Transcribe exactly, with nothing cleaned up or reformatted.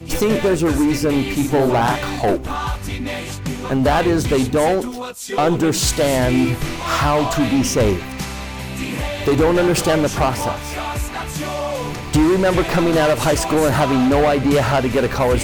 I think there's a reason people lack hope, and that is they don't understand how to be saved. They don't understand the process. Do you remember coming out of high school and having no idea how to get a college